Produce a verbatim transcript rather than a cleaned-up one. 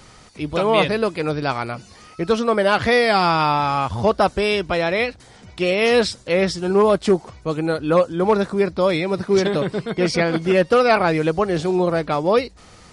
Y podemos También. hacer lo que nos dé la gana. Esto es un homenaje a J P Pallarés, que es, es el nuevo Chuck, porque no, lo, lo hemos descubierto hoy, ¿eh? hemos descubierto que si al director de la radio le pones un gorro de cowboy,